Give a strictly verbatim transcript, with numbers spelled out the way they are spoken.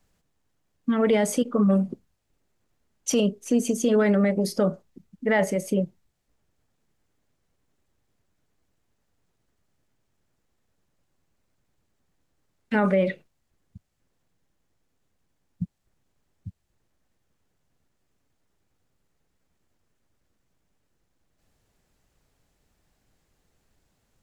Habría así como, sí, sí, sí, sí, bueno, me gustó. Gracias, sí. A ver,